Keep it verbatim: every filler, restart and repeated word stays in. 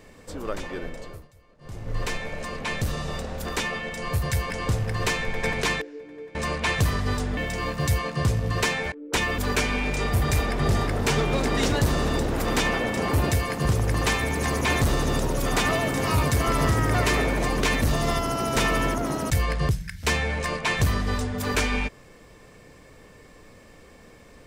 See what I can get into.